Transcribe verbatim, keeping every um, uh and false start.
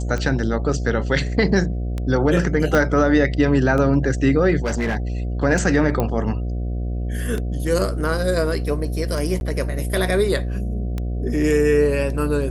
tachan de locos, pero fue... Lo bueno es que tengo to- todavía aquí a mi lado un testigo y pues mira, con eso yo me conformo. Yo, no, no, no, yo me quedo ahí hasta que aparezca la camilla. Eh, no, no,